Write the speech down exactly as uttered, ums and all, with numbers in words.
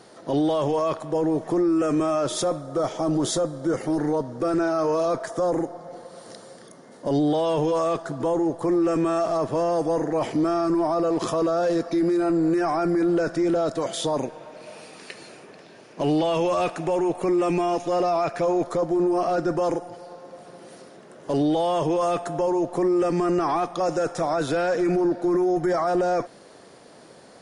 الله أكبر كلما سبح مسبح ربنا وأكثر. الله أكبر كلما أفاض الرحمن على الخلائق من النعم التي لا تحصر. الله أكبر كلما طلع كوكب وأدبر. الله أكبر كلما انعقدت عزائم القلوب على